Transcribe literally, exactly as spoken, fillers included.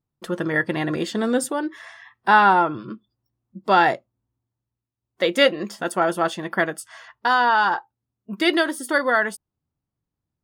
with American animation in this one. Um, but they didn't. That's why I was watching the credits. Uh, did notice the storyboard artist